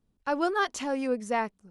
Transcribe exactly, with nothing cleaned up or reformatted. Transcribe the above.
I will not tell you exactly.